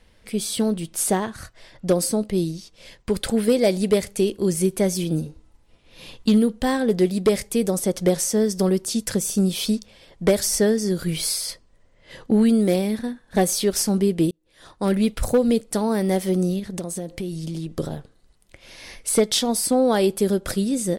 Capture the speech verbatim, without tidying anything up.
Persécution du tsar dans son pays pour trouver la liberté aux États-Unis. Il nous parle de liberté dans cette berceuse dont le titre signifie « berceuse russe », où une mère rassure son bébé en lui promettant un avenir dans un pays libre. Cette chanson a été reprise